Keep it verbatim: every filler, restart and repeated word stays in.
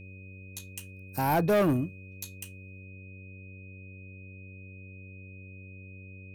àádọ́rùn-ún